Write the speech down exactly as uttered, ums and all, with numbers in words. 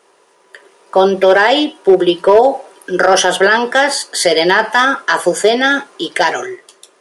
Con Toray publicó "Rosas blancas", "Serenata", "Azucena" y "Carol".